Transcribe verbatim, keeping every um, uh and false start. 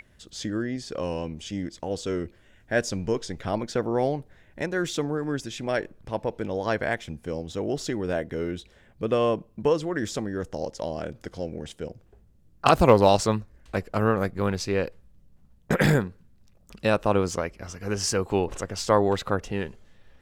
series. Um, she's also had some books and comics of her own, and there's some rumors that she might pop up in a live action film, so we'll see where that goes. But uh, Buzz, what are some of your thoughts on the Clone Wars film? I thought it was awesome. Like, I remember like going to see it. Yeah, I thought it was like, I was like, oh, this is so cool. It's like a Star Wars cartoon.